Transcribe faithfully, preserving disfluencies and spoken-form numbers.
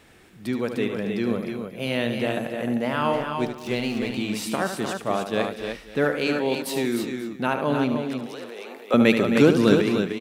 do what they've been doing. And, uh, and now with Jenny McGee's Starfish Project, they're able to not only make a living, but make a good living